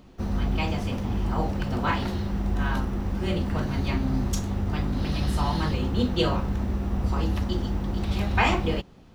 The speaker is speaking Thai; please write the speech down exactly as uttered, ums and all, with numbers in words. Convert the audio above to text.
มันใกล้จะเสร็จแล้วแต่ว่าเพื่อนอีกคนมันยังมันมันยังซ้อมมาเลยนิดเดียวอ่ะขออีกอีกอีกแค่แป๊บเดียว